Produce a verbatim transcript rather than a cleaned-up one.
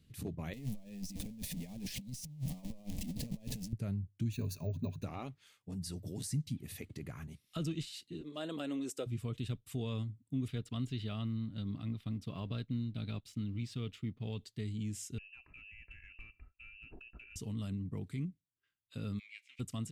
vorbei, weil sie können eine Filiale schließen, aber die Mitarbeiter sind dann durchaus auch noch da und so groß sind die Effekte gar nicht. Also ich, meine Meinung ist da wie folgt. Ich habe vor ungefähr zwanzig Jahren ähm, angefangen zu arbeiten. Da gab es einen Research Report, der hieß äh, Online-Broking. Ähm, jetzt sind wir zwanzig